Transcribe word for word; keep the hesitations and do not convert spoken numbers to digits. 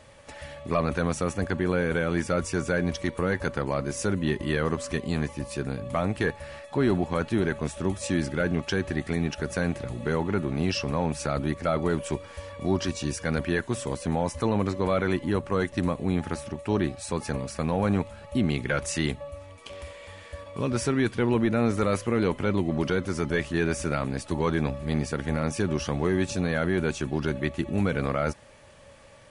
Glavna tema sastanka bila je realizacija zajedničkih projekata vlade Srbije i Evropske investicione banke koji obuhvataju rekonstrukciju i izgradnju četiri klinička centra u Beogradu, Nišu, Novom Sadu i Kragujevcu. Vučić i Skanapjeko su osim ostalom razgovarali i o projektima u infrastrukturi, socijalnom stanovanju i migraciji. Vlada Srbije trebalo bi danas da raspravlja o predlogu budžeta za dve hiljade sedamnaestu. godinu. Ministar finansija Dušan Vujović je najavio da će budžet biti umereno različit